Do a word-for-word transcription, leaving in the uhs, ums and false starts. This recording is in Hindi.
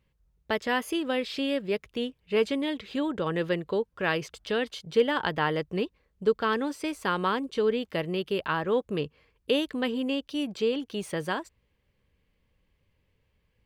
पचासी वर्षीय व्यक्ति रेजिनाल्ड ह्यू डॉनोवन को क्राइस्टचर्च जिला अदालत ने दुकानों से सामान चोरी करने के आरोप में एक महीने की जेल की सज़ा